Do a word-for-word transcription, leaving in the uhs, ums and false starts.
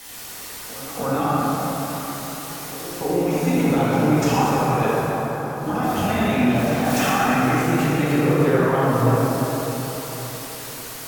or not. But when we think about it, when we talk about it, we're not planning at that time if we can make it over there around the room.